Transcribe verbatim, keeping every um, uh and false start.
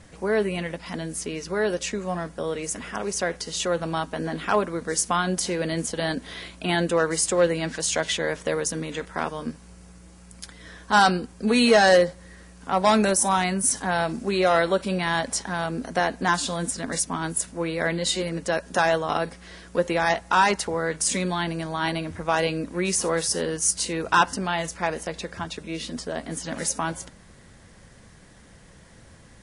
Where are the interdependencies? Where are the true vulnerabilities? And how do we start to shore them up? And then how would we respond to an incident and or restore the infrastructure if there was a major problem? Um, we, uh, along those lines, um, we are looking at um, that national incident response. We are initiating the di dialogue with the eye, eye toward streamlining and aligning and providing resources to optimize private sector contribution to that incident response.